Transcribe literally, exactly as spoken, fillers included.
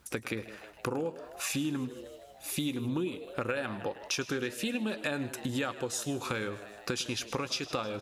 таки про фільм, фільми Рембо. Чотири фільми, and я послухаю, точніше прочитаю